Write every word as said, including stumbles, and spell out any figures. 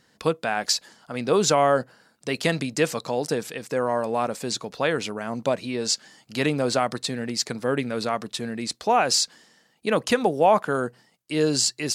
putbacks. I mean, those are, they can be difficult if, if there are a lot of physical players around, but he is getting those opportunities, converting those opportunities. Plus, you know, Kemba Walker is is